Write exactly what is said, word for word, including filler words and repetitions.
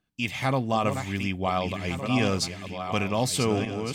it had a lot of really wild ideas, but it also